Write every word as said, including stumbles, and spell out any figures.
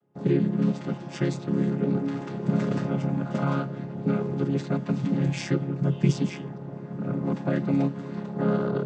Временно путешествие выявлено зараженных, а в других странах еще на тысячи. Вот поэтому